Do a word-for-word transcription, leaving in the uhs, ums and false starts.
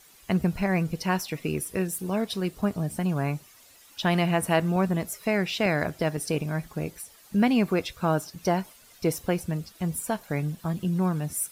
and comparing catastrophes is largely pointless anyway. China has had more than its fair share of devastating earthquakes, many of which caused death, displacement, and suffering on enormous